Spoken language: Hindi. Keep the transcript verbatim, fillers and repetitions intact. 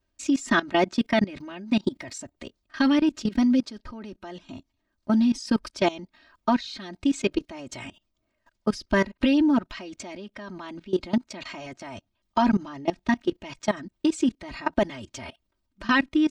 किसी साम्राज्य का निर्माण नहीं कर सकते। हमारे जीवन में जो थोड़े पल हैं उन्हें सुख, चैन और शांति से बिताए जाएं। उस पर प्रेम और भाईचारे का मानवीय रंग चढ़ाया जाए और मानवता की पहचान इसी तरह बनाई जाए। भारतीय